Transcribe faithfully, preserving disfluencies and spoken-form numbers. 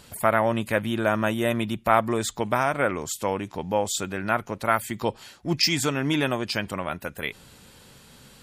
Faraonica villa a Miami di Pablo Escobar, lo storico boss del narcotraffico ucciso nel millenovecentonovantatré.